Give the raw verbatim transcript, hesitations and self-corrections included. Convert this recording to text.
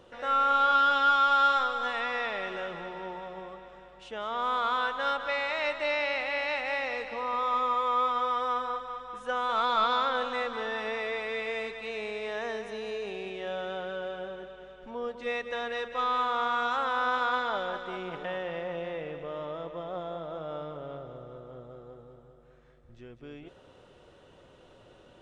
शान पे देखो जालिम की अज़ियत मुझे तड़पाती है बाबा जब